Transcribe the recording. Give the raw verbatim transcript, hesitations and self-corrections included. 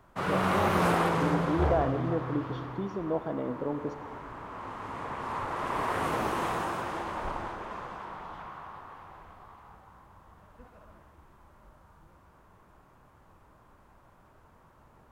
Weder eine innenpolitische Krise noch eine Änderung des